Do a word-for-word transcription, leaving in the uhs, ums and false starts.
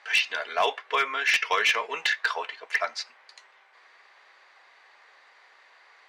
Verschiedene Laubbäume, Sträucher und krautige Pflanzen.